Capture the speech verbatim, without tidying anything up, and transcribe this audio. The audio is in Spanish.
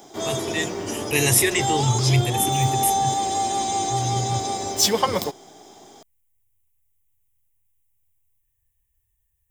Va a poner relación y todo. No me interesa, no me interesa. 지금 한 명 더.